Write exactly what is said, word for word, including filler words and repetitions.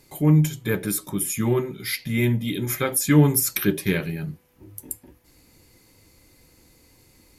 Im Vordergrund der Diskussion stehen die Inflationskriterien.